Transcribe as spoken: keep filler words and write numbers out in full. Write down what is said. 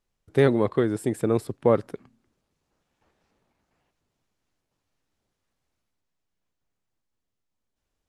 Tem alguma coisa assim que você não suporta?